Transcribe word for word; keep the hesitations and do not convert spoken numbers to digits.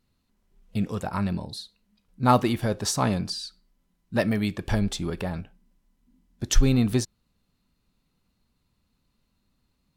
in other animals. Now that you've heard the science, let me read the poem to you again. Between invisible